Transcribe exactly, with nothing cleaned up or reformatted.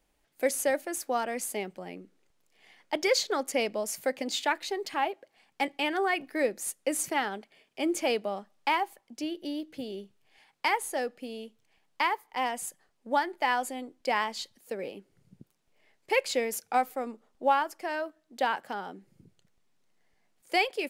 for surface water sampling. Additional tables for construction type and analyte groups is found in Table F D E P, S O P, F S one thousand dash three. Pictures are from wildco dot com. Thank you.